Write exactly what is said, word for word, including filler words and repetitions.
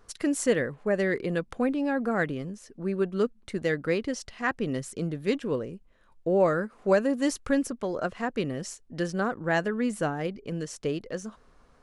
Let's consider whether in appointing our guardians we would look to their greatest happiness individually, or whether this principle of happiness does not rather reside in the state as a whole.